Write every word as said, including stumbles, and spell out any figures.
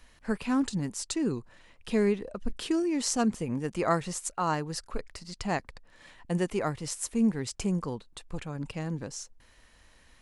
Her countenance, too, carried a peculiar something that the artist's eye was quick to detect, and that the artist's fingers tingled to put on canvas.